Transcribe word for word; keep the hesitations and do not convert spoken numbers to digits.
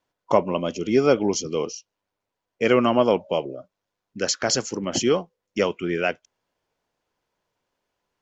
Com la majoria de glosadors, era un home del poble, d'escassa formació i autodidacta.